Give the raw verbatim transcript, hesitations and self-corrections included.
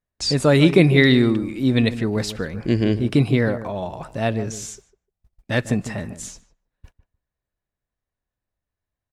It's like he can hear you even if you're whispering. Mm-hmm. He can hear it all. That is, that's intense.